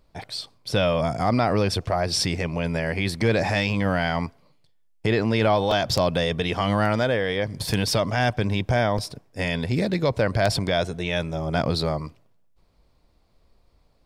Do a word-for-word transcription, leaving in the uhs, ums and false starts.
So I'm not really surprised to see him win there. He's good at hanging around. He didn't lead all the laps all day, but he hung around in that area. As soon as something happened, he pounced. And he had to go up there and pass some guys at the end, though, and that was um